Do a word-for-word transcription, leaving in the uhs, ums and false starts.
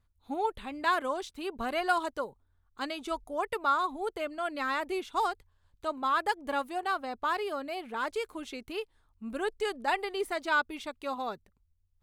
હું ઠંડા રોષથી ભરેલો હતો અને જો કોર્ટમાં હું તેમનો ન્યાયાધીશ હોત, તો માદક દ્રવ્યોના વેપારીઓને રાજીખુશીથી મૃત્યુદંડની સજા આપી શક્યો હોત.